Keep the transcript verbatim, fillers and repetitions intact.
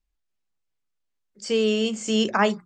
Sí, sí, ay.